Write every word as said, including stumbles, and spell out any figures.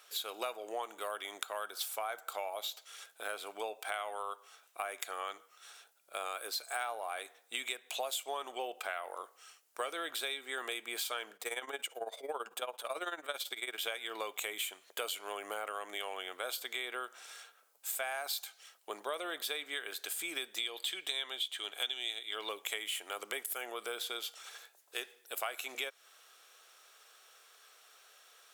It's a level one Guardian card. It's five cost. It has a willpower icon. Uh, it's ally. You get plus one willpower. Brother Xavier may be assigned damage or horror dealt to other investigators at your location. Doesn't really matter. I'm the only investigator. Fast. When Brother Xavier is defeated, deal two damage to an enemy at your location. Now, the big thing with this is, it if I can get